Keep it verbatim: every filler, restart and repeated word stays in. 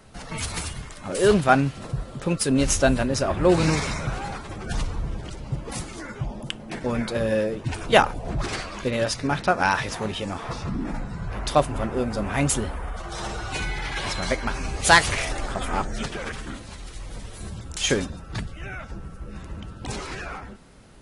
Aber irgendwann funktioniert es dann, dann ist er auch low genug. Und, äh, ja. Wenn ihr das gemacht habt... Ach, jetzt wurde ich hier noch getroffen von irgendeinem so Heinzel. Erstmal wegmachen. Zack. Kopf ab. Schön.